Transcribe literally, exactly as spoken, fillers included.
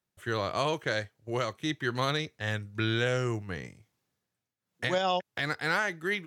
if you're like, oh, okay, well, keep your money and blow me. And, well, and, and I agreed